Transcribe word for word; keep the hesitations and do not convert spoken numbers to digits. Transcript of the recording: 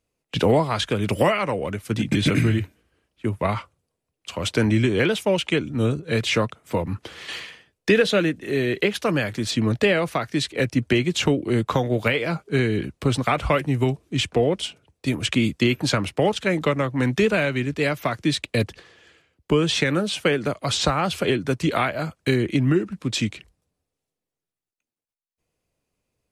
lidt overrasket og lidt rørt over det, fordi det selvfølgelig jo var, trods den lille aldersforskel, noget af et chok for dem. Det, der så er lidt øh, ekstra mærkeligt, Simon, det er jo faktisk, at de begge to øh, konkurrerer øh, på sådan ret højt niveau i sport. Det er måske det er ikke den samme sportsgren godt nok, men det, der er ved det, det er faktisk, at både Shannons forældre og Saras forældre, de ejer øh, en møbelbutik.